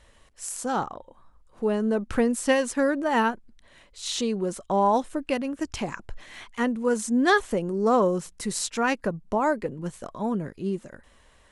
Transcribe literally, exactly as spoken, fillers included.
So, when the princess heard that, she was all for getting the tap, and was nothing loath to strike a bargain with the owner either.